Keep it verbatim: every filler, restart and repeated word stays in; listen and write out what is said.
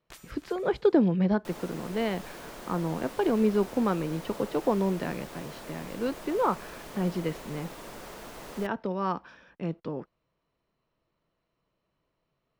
普通の人でも目立ってくるので、あのやっぱりお水をこまめにちょこちょこ飲んであげたりしてあげるっていうのは大事ですね。で、あとは、えっと